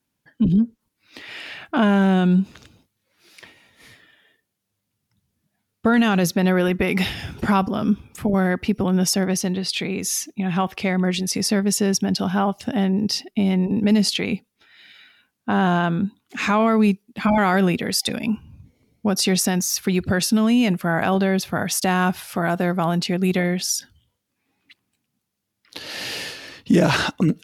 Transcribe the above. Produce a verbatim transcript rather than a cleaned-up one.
Mhm. Um Burnout has been a really big problem for people in the service industries, you know, healthcare, emergency services, mental health, and in ministry. Um, how are we, how are our leaders doing? What's your sense for you personally and for our elders, for our staff, for other volunteer leaders? Yeah,